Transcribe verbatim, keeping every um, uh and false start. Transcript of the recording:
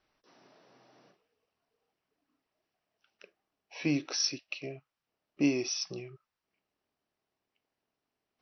Фиксики. Песни.